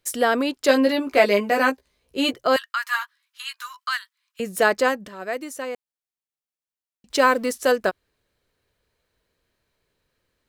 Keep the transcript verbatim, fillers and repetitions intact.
इस्लामी चंद्रीम कॅलेंडरांत ईद अल अधा ही धु अल हिज्जाच्या धाव्या दिसा येता जी चार दीस चलता.